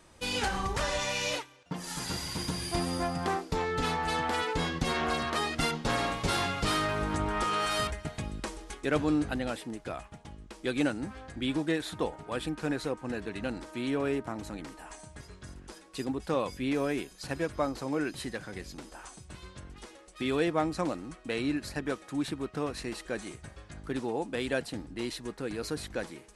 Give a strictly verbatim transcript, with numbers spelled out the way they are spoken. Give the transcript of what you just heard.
여러분 안녕하십니까? 여기는 미국의 수도 워싱턴에서 보내드리는 브이오에이 방송입니다. 지금부터 브이오에이 새벽 방송을 시작하겠습니다. 브이오에이 방송은 매일 새벽 두 시부터 세 시까지 그리고 매일 아침 네 시부터 여섯 시까지